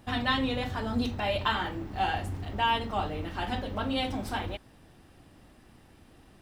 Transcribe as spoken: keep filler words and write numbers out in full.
ทางด้านนี้เลยค่ะลองหยิบไปอ่านด้านก่อนเลยนะคะถ้าเกิดว่ามีอะไรสงสัยเนี่ย